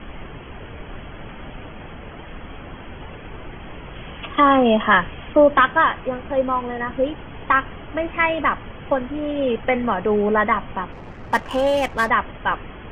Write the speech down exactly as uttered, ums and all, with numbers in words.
ใช่ค่ะคือตั๊กอะยังเคยมองเลยนะเฮ้ยตั๊กไม่ใช่แบบคนที่เป็นหมอดูระดับแบบประเทศระดับแบบ